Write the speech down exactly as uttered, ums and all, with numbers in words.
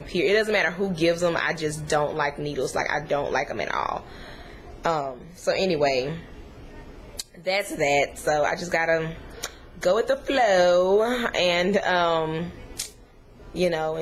It doesn't matter who gives them. I just don't like needles. Like, I don't like them at all. Um, so anyway, that's that. So I just gotta go with the flow and, um, you know,